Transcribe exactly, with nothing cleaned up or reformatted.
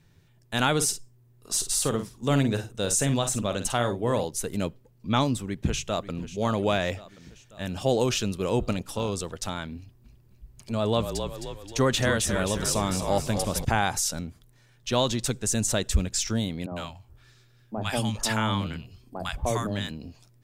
And I was s- sort of learning the, the same lesson about entire worlds, that, you know, mountains would be pushed up and worn away, and whole oceans would open and close over time. You know, I loved, I loved, I loved George Harrison. I love the song "All Things Must Pass," and geology took this insight to an extreme. You know, my hometown and my apartment,